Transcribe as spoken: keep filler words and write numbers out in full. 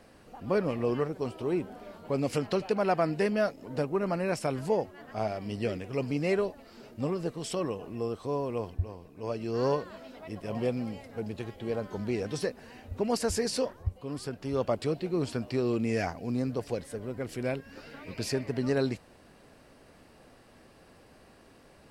Bueno, logró reconstruir. Cuando enfrentó el tema de la pandemia, de alguna manera salvó a millones. Los mineros no los dejó solos, los dejó, los, los, los ayudó y también permitió que estuvieran con vida. Entonces, ¿cómo se hace eso? Con un sentido patriótico y un sentido de unidad, uniendo fuerzas. Creo que al final el presidente Piñera